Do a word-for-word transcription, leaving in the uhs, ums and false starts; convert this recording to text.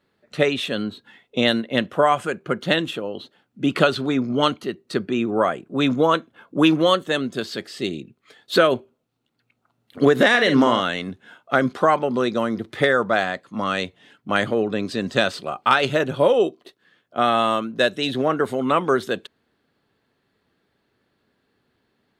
expectations and, and profit potentials because we want it to be right. We want we want them to succeed. So with that in mind, I'm probably going to pare back my my holdings in Tesla. I had hoped um, that these wonderful numbers that